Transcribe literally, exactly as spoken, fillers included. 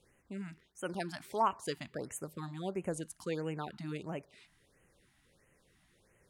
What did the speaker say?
Mm-hmm. Sometimes it flops if it breaks the formula because it's clearly not doing, like,